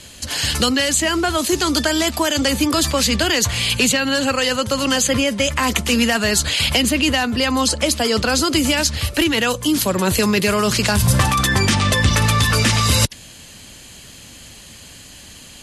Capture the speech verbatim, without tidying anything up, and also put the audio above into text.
donde se han dado cita un total de cuarenta y cinco expositores y se han desarrollado toda una serie de actividades. Enseguida ampliamos esta y otras noticias. Primero, información meteorológica.